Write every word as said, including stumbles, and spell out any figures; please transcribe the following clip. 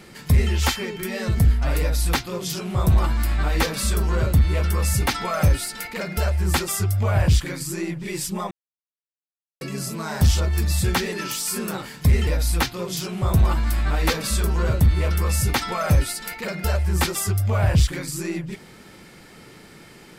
Веришь в хэппи-энд, а я все тот же, мама, а я все рэп. Я просыпаюсь, когда ты засыпаешь, как заебись, мама. Не знаешь, а ты все веришь в сына. Верь, я все тот же, мама, а я все рэп. Я просыпаюсь, когда ты засыпаешь, как заебись.